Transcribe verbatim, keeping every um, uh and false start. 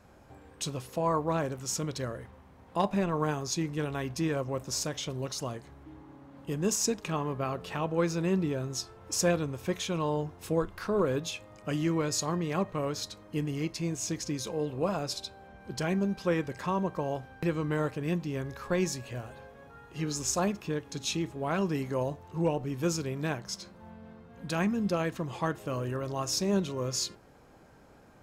to the far right of the cemetery. I'll pan around so you can get an idea of what the section looks like. In this sitcom about cowboys and Indians, set in the fictional Fort Courage, a U S Army outpost in the eighteen sixties Old West, Diamond played the comical Native American Indian Crazy Cat. He was the sidekick to Chief Wild Eagle, who I'll be visiting next. Diamond died from heart failure in Los Angeles